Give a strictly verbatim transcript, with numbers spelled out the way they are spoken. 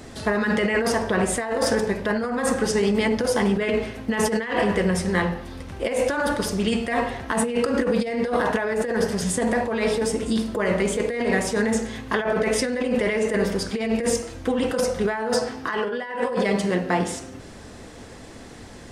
para mantenerlos actualizados respecto a normas y procedimientos a nivel nacional e internacional. Esto nos posibilita a seguir contribuyendo a través de nuestros sesenta colegios y cuarenta y siete delegaciones a la protección del interés de nuestros clientes públicos y privados a lo largo y ancho del país.